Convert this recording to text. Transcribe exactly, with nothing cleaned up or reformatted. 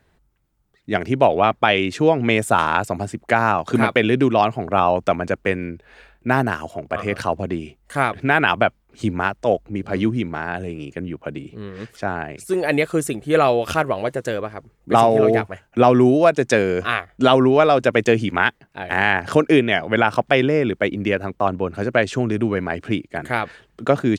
อย่างที่บอกว่าไปช่วงเมษาสองพันสิบเก้าคือมันเป็นฤดูร้อนของเราแต่มันจะเป็นหน้าหนาวของประเทศเขาพอดีหน้าหนาวแบบหิมะตกมีพายุหิมะอะไรอย่างงี้กันอยู่พอดีใช่ซึ่งอันนี้คือสิ่งที่เราคาดหวังว่าจะเจอป่ะครับเราเราอยากไหมเรารู้ว่าจะเจอเรารู้ว่าเราจะไปเจอหิมะอ่าคนอื่นเนี่ยเวลาเขาไปเล่หรือไปอินเดียทางตอนบนเขาจะไปช่วงฤดูใบไม้ผลิกันก็คือ